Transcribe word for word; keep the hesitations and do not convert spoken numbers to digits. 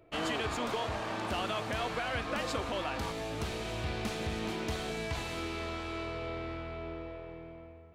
连续的助攻，找到 Kyle Barron 单手扣篮。